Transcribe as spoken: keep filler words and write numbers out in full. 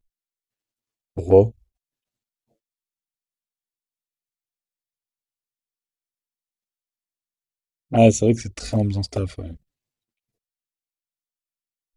Pourquoi? Ah, c'est vrai que c'est très ambiance taf, ouais.